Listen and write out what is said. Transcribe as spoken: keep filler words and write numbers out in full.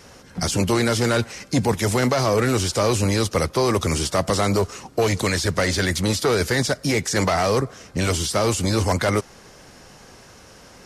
asunto binacional, y porque fue embajador en los Estados Unidos para todo lo que nos está pasando hoy con ese país. El exministro de Defensa y ex embajador en los Estados Unidos, Juan Carlos